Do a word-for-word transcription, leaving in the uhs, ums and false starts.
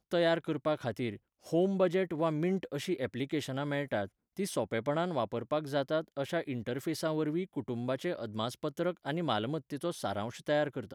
तयार करपा खातीर, होम बजेट वा मिंट अशीं ऍप्लिकेशनां मेळटात, तीं सोंपेपणान वापरपाक जातात अशा इंटरफेसावरवीं कुटुंबाचें अदमासपत्रक आनी मालमत्तेचो सारांश तयार करतात.